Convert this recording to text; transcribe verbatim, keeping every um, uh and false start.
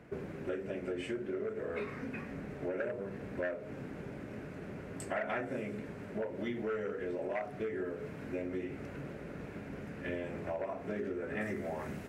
they think they should do it or whatever. But I, I think what we wear is a lot bigger than me and a lot bigger than anyone.